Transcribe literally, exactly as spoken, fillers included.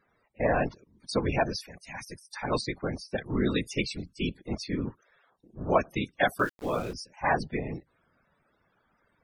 And so we have this fantastic title sequence that really takes you deep into what the effort was, has been,